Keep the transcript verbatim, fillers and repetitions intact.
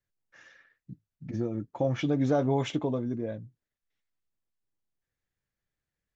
Güzel. Komşuda güzel bir hoşluk olabilir yani.